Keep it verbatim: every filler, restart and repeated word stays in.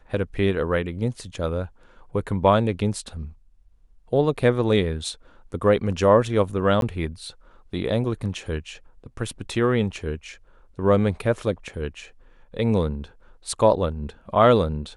had appeared arrayed against each other were combined against him. All the Cavaliers, the great majority of the Roundheads, the Anglican Church, the Presbyterian Church, the Roman Catholic Church, England, Scotland, Ireland,